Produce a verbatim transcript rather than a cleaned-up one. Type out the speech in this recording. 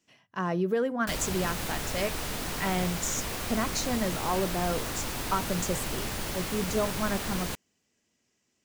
Uh, you really want it to be authentic, and connection is all about authenticity. Like, you don't want to come